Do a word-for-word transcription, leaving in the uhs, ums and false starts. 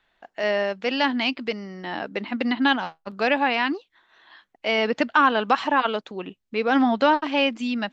آه، فيلا هناك بن بنحب ان احنا نأجرها يعني. آه، بتبقى على البحر على طول، بيبقى الموضوع هادي،